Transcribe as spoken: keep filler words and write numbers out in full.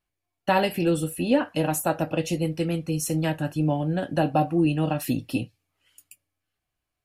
Tale filosofia era stata precedentemente insegnata a Timon dal babbuino Rafiki.